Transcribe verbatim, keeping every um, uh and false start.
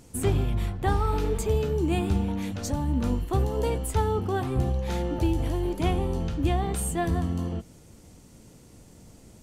當天你在無風的秋季別去的一剎。